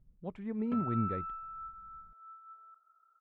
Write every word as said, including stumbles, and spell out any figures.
What do you mean, Wingate?